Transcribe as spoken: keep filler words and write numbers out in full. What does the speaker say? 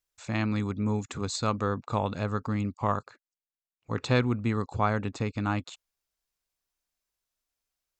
family would move to a suburb called Evergreen Park, where Ted would be required to take an I Q